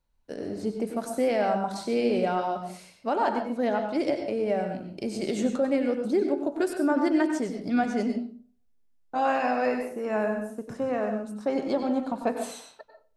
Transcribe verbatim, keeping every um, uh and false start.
euh, j'étais forcée à marcher et à, voilà, à découvrir à pied. Et, euh, et j'ai- je connais l'autre ville beaucoup plus que ma ville native, imagine. Ouais, ouais, c'est euh, c'est très, euh, c'est très ironique en fait.